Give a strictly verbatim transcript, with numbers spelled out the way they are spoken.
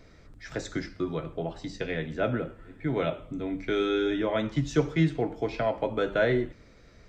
Je ferai ce que je peux, voilà, pour voir si c'est réalisable. Et puis voilà, donc euh, il y aura une petite surprise pour le prochain rapport de bataille.